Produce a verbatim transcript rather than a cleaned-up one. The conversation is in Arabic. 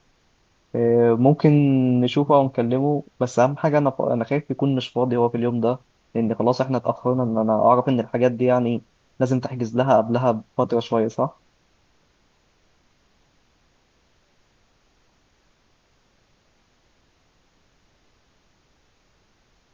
آه، ممكن نشوفه او نكلمه، بس اهم حاجه انا ف... انا خايف يكون مش فاضي هو في اليوم ده، لان خلاص احنا اتاخرنا. ان انا اعرف ان الحاجات دي يعني لازم تحجز لها قبلها بفتره شويه، صح؟